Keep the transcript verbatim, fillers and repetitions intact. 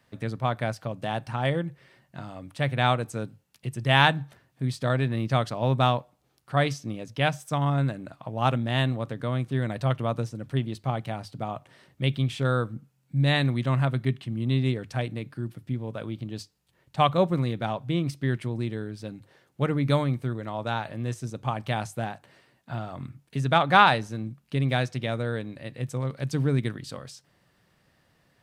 Like, there's a podcast called Dad Tired. Um, check it out. It's a it's a dad who started, and he talks all about Christ, and he has guests on and a lot of men, what they're going through. And I talked about this in a previous podcast about making sure men, we don't have a good community or tight-knit group of people that we can just talk openly about being spiritual leaders and what are we going through and all that. And this is a podcast that um, is about guys and getting guys together. And it's a, it's a really good resource.